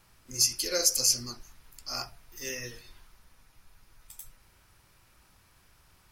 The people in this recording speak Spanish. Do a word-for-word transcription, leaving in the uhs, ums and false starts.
Ni siquiera esta semana. Ah, eh...